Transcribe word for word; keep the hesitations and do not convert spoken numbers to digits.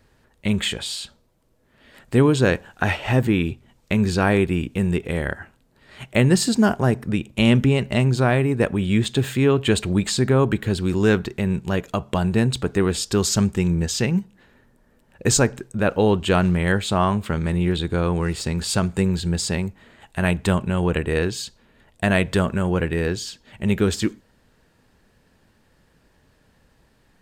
anxious. There was a, a heavy anxiety in the air. And this is not like the ambient anxiety that we used to feel just weeks ago because we lived in like abundance, but there was still something missing. It's like that old John Mayer song from many years ago where he sings, "Something's missing, and I don't know what it is, and I don't know what it is." And he goes through